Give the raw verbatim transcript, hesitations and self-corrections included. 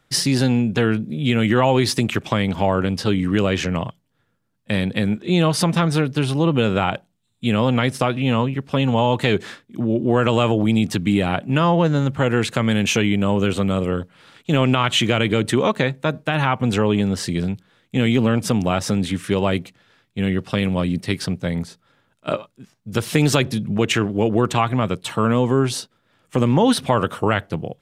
season, there, you know, you always think you're playing hard until you realize you're not. And, and you know, sometimes there, there's a little bit of that. You know, the Knights thought, you know, you're playing well. Okay, we're at a level we need to be at. No, and then the Predators come in and show you, no, there's another, you know, notch you got to go to. Okay, that that happens early in the season. You know, you learn some lessons. You feel like, you know, you're playing well. You take some things. Uh, the things like what you're what we're talking about, the turnovers, for the most part, are correctable.